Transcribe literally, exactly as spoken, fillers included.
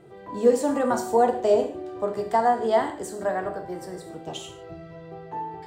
Y hoy sonrío más fuerte porque cada día es un regalo que pienso disfrutar.